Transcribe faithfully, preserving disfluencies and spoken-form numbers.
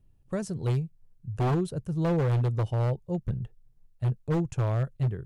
Presently, those at the lower end of the hall opened, and Otar entered.